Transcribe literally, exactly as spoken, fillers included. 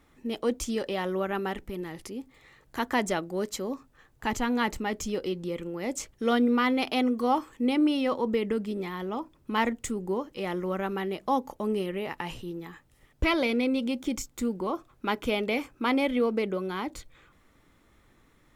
ne otiyo e alwora mar penalty kaka jagocho kata ng'at ma tiyo e dier ng'wech. Lony mane en go ne miyo obedo gi nyalo mar tugo e alwora mane ok ong'ere ahinya. Pele ne nigi kit tugo makende mane riwo bedo ng'at